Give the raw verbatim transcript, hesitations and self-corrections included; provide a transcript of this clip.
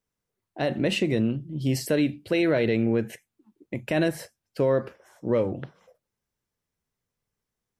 At Michigan, he studied playwriting with Kenneth Thorpe Rowe.